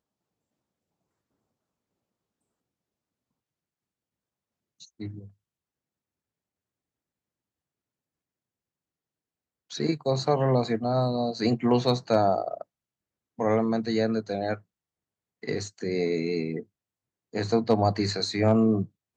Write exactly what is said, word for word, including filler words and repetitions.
Sí, sí, cosas relacionadas, incluso hasta probablemente ya han de tener este, esta automatización